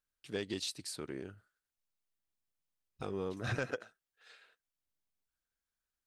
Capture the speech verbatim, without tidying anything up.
Ve geçtik soruyu. Tamam.